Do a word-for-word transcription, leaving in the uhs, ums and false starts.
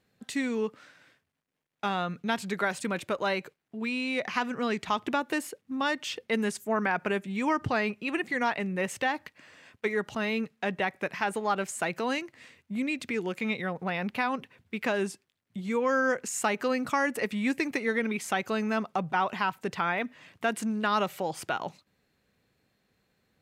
To, um, not to digress too much, but like we haven't really talked about this much in this format. But if you are playing, even if you're not in this deck, but you're playing a deck that has a lot of cycling, you need to be looking at your land count, because your cycling cards, if you think that you're going to be cycling them about half the time, that's not a full spell.